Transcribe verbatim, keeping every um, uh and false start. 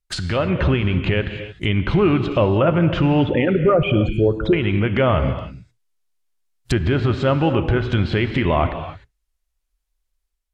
Gun cleaning kit includes eleven tools and brushes for cleaning the gun. To disassemble the piston safety lock,